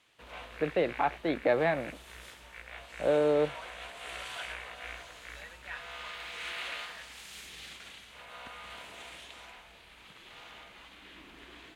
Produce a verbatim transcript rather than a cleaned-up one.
เป็นเศษพลาสติกแกเพื่อนเออ